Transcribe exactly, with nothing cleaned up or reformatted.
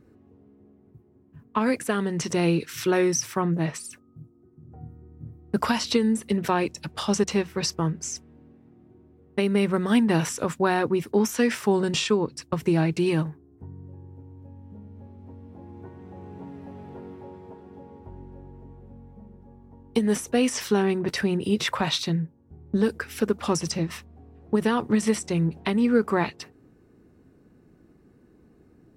Our examen today flows from this. The questions invite a positive response. They may remind us of where we've also fallen short of the ideal. In the space flowing between each question, look for the positive, without resisting any regret.